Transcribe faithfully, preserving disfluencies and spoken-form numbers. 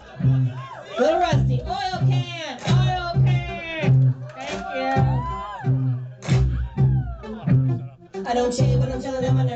Little rusty. Oil can. Oil can. Thank you. I don't shave when I'm chilling in my